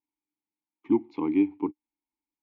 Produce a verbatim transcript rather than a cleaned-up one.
Flugzeuge